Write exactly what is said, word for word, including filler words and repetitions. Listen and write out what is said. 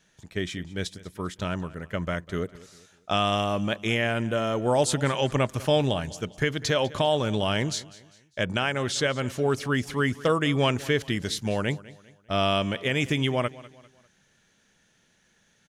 In case you missed it the first time, we're going to come back to it. Um, and uh, we're also going to open up the phone lines, the Pivotel call-in lines at nine oh seven, four three three, three one five oh this morning. Um, anything you want to...